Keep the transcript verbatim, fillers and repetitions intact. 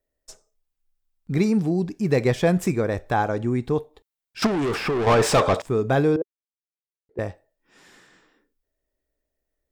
Greenwood idegesen cigarettára gyújtott, súlyos sóhaj szakadt föl belőle, de